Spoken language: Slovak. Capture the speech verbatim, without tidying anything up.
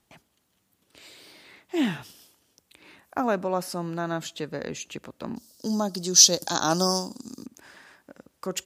Ale bola som na návšteve ešte potom u Magďuše a áno, kočka